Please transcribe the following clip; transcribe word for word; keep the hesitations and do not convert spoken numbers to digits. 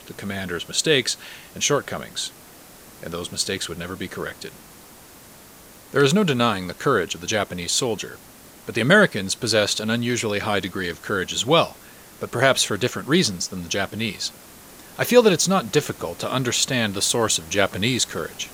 the commander's mistakes and shortcomings, and those mistakes would never be corrected. There is no denying the courage of the Japanese soldier, but the Americans possessed an unusually high degree of courage as well, but perhaps for different reasons than the Japanese. I feel that it's not difficult to understand the source of Japanese courage.